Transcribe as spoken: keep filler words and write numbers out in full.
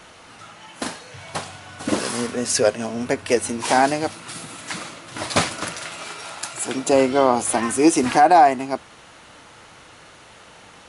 นี่เป็นส่วนของแพ็กเกจสินค้านะครับสนใจก็สั่งซื้อสินค้าได้นะครับ